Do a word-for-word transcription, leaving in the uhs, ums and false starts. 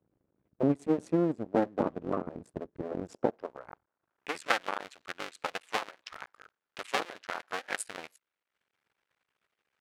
and we see a series of red dotted lines that appear in the spectrograph. These red lines are produced by the Fermat tracker. The Fermat tracker estimates